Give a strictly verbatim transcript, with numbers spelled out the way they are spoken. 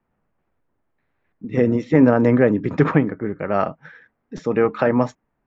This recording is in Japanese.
で、にせんななねんぐらいにビットコインが来るから、それを買います